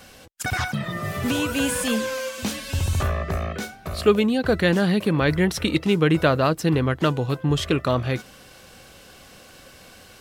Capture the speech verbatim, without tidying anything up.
BBC. Slovenia का कहना है कि माइग्रेंट्स की इतनी बड़ी तादाद से निपटना बहुत मुश्किल काम है।